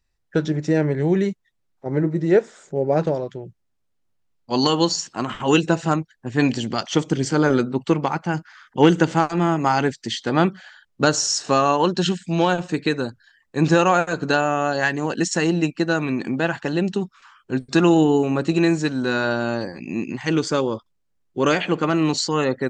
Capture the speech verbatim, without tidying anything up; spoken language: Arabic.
شات جي بي تي يعمله لي، اعمله بي دي اف وابعته على طول. والله بص، انا حاولت افهم ما فهمتش بقى، شفت الرساله اللي الدكتور بعتها، حاولت افهمها ما عرفتش تمام. بس فقلت اشوف موافق كده، انت ايه رايك ده؟ يعني هو لسه قايل لي كده من امبارح، كلمته قلت له ما تيجي ننزل آه، نحله سوا، ورايح له كمان نصايه